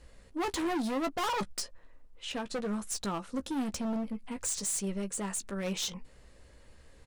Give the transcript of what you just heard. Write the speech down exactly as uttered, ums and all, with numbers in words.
"What are you about?" shouted Rostov, looking at him in an ecstasy of exasperation.